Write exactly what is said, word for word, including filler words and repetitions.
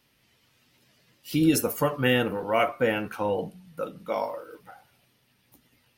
He is the frontman of a rock band called The Garb.